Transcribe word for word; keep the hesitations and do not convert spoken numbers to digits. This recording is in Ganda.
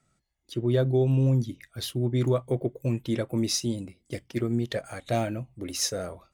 Kibuyaga omungi asuubirwa okukuntira ku misinde gya kilomita ataano buli ssaawa.